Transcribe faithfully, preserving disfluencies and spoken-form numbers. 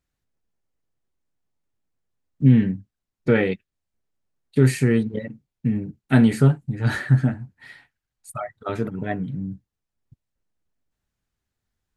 嗯，对，就是也，嗯，啊，你说，你说，sorry，老是打断你，嗯